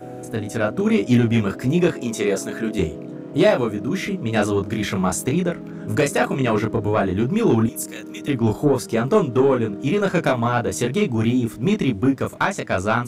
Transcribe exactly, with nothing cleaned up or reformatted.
о литературе и любимых книгах интересных людей. Я его ведущий, меня зовут Гриша Мастридер. В гостях у меня уже побывали Людмила Улицкая, Дмитрий Глуховский, Антон Долин, Ирина Хакамада, Сергей Гуриев, Дмитрий Быков, Ася Казанская.